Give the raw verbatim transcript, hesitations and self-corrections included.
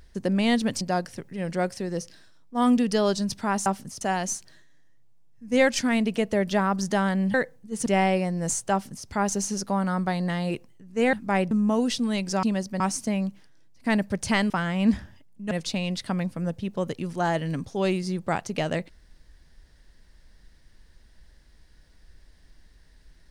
That the management team dug through, you know, drug through this long due diligence process. They're trying to get their jobs done this day, and this stuff, this process is going on by night. They're by emotionally exhausted. Team has been exhausting to kind of pretend fine. No of change coming from the people that you've led and employees you've brought together.